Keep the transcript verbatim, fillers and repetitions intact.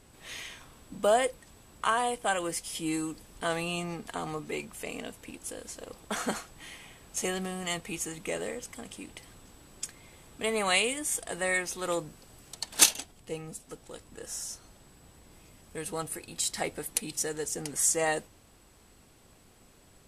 But I thought it was cute. I mean, I'm a big fan of pizza, so Sailor Moon and pizza together is kind of cute. But anyways, there's little things that look like this. There's one for each type of pizza that's in the set.